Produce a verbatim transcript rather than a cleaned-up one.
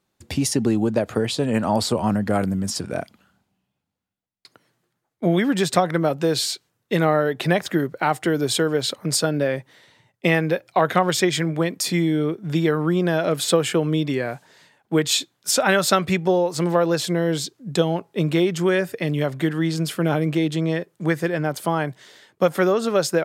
peaceably with that person and also honor God in the midst of that? Well, we were just talking about this in our Connect group after the service on Sunday, and our conversation went to the arena of social media, which I know some people, some of our listeners don't engage with, and you have good reasons for not engaging it with it, and that's fine. But for those of us that